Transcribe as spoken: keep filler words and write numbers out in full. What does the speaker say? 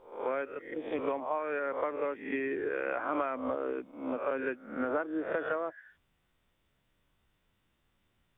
پروگرام‌های برداشتی همه مسائل نظر گرفته شود